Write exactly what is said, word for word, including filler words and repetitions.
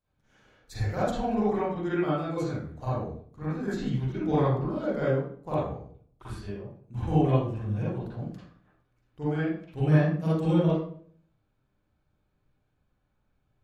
제가 처음으로 그런 분들을 만난 것은 과로. 그런데 대체 이분들 뭐라고 불러야 할까요? 과로. 글쎄요. 뭐라고 부르나요 보통? 도매? 도매? 나 도매 막